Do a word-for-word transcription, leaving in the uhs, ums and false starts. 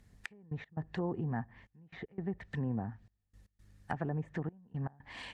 כן, נשמתו עמה, נשאבת פנימה. אבל המסתורים עמה